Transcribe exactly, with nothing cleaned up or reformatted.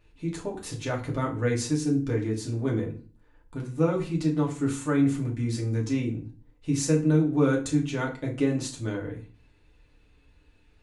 He talked to Jack about races and billiards and women, but though he did not refrain from abusing Nadine, he said no word to Jack against Mary.